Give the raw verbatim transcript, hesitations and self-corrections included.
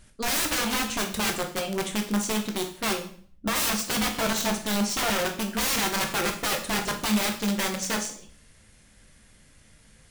Laying my hat-trick towards the thing, which we conceived to be free, my steady patience being slow, would be greater than if it were felt towards a thing acting by necessity.